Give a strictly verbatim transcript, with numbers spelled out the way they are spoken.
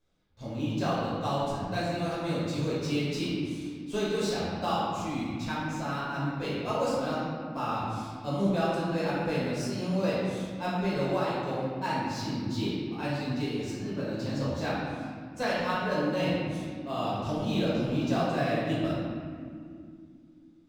统一教的高层，但是因为他没有机会接近，所以就想到去枪杀安倍。那为什么要把呃目标针对安倍呢？是因为安倍的外公岸信介，岸信介也是日本的前首相，在他任内呃同意了统一教在日本